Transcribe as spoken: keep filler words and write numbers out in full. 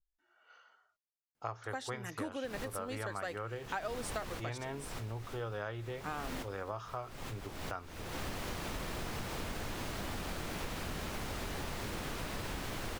a frecuencias todavía mayores tienen núcleo de aire um, o de baja inductancia.